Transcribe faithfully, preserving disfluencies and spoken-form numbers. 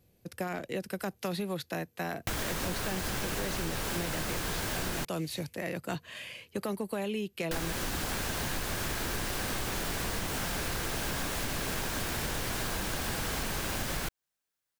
jotka, jotka katsoo sivusta, että, että onko tämä nyt sitten esimerkiksi mediatietossa tämmöinen toimitusjohtaja, joka, joka on koko ajan liikkeellä.